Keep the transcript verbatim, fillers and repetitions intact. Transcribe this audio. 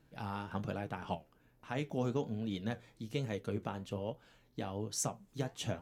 啊坎培拉大學喺過去嗰五年咧，已經係舉辦咗有十一場